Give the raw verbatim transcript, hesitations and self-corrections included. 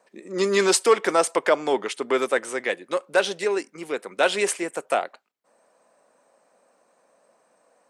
Не, не настолько нас пока много, чтобы это так загадить. Но даже дело не в этом. Даже если это так,